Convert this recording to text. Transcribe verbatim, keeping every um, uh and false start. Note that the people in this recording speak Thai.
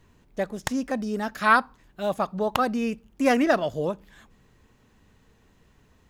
จากุซซี่ก็ดีนะครับเออฝักบัวก็ดีเตียงนี่แบบโอ้โห